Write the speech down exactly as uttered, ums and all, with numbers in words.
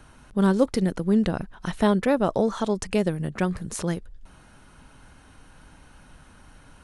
When I looked in at the window, I found Dreva all huddled together in a drunken sleep.